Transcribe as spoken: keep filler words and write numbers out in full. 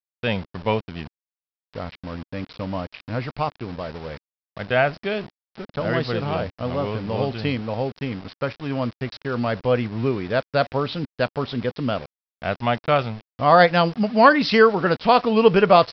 thing for both of you. Gosh, Marty, thanks so much. And how's your pop doing, by the way? My dad's good. Good. Tell him I said hi. I love will, him. The whole do. team. The whole team. Especially the one that takes care of my buddy Louie. That that person. That person gets a medal. That's my cousin. All right. Now, Marty's here. We're going to talk a little bit about